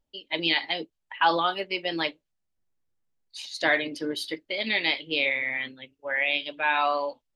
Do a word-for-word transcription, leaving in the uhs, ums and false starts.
I mean, I, how long have they been like starting to restrict the internet here and like worrying about